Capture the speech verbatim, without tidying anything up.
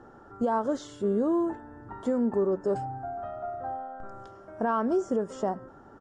Yağış yuyur, gün qurudur. Ramiz Rövşən.